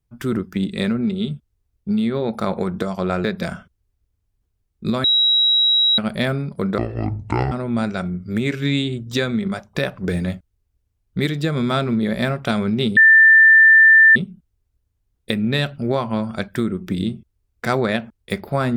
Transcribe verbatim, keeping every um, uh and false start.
tudu pii enoni nio ka odoko laleda lony en odoko dano ma lamiri jami matek bene miri jami man omiyo en otamo ni enek woko atudu pii ka wek ekwany